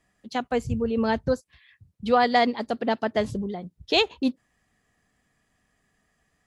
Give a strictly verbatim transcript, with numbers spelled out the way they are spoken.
capai seribu lima ratus jualan atau pendapatan sebulan. Okay.